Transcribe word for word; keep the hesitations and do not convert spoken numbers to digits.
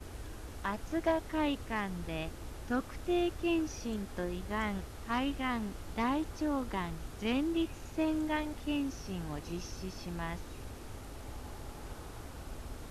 厚賀会館で特定健診と胃がん、肺がん、大腸がん、前立腺がん検診を実施します。